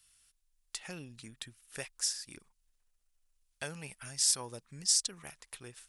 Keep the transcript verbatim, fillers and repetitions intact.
tell you to vex you. Only I saw that Mister Radcliffe